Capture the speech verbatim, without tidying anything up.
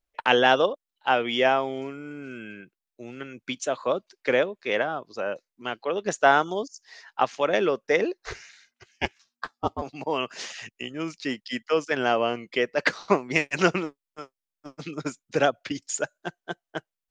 al lado había un, un Pizza Hut, creo que era, o sea, me acuerdo que estábamos afuera del hotel como niños chiquitos en la banqueta comiendo nuestra pizza.